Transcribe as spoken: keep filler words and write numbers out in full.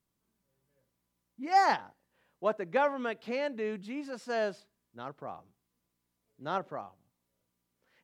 Yeah. What the government can do, Jesus says, not a problem. Not a problem.